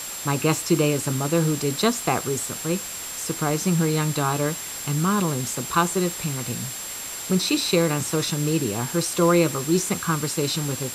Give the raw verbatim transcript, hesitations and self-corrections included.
My guest today is a mother who did just that recently, surprising her young daughter and modeling some positive parenting. When she shared on social media her story of a recent conversation with her